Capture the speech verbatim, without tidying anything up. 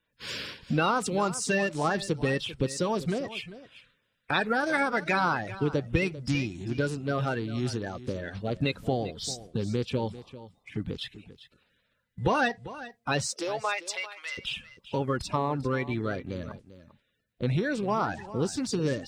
Nas once said, life's a bitch, but so is Mitch. I'd rather have a guy with a big D who doesn't know how to use it out there, like Nick Foles, than Mitchell Trubisky. But I still might take Mitch over Tom Brady right now. And here's why. Listen to this.